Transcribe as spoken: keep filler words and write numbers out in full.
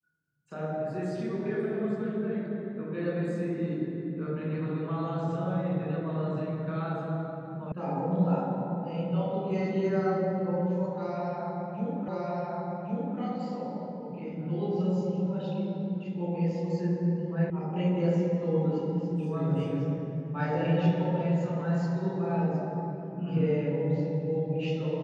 sabe? Esse tipo eu queria fazer umas coisas diferentes. Eu queria ver se eu aprendi a fazer uma lasanha, entendeu? Uma lasanha em casa. Uma- Tá, vamos lá. É, então tu queria, vamos focar em um, pra- em um prato só, porque todos assim, eu acho que de começo você não vai aprender assim todas de uma Sim, vez. sim. Mas a gente começa mais pelo básico, que Uhum. é, vamos supor, um estrogonofe.